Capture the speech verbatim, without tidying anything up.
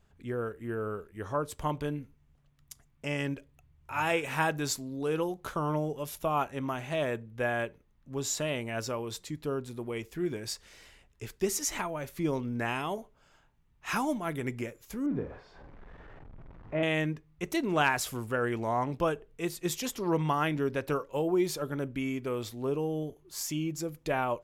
your your your heart's pumping, and I had this little kernel of thought in my head that was saying, as I was two-thirds of the way through this, if this is how I feel now, how am I going to get through this? And it didn't last for very long, but it's it's just a reminder that there always are going to be those little seeds of doubt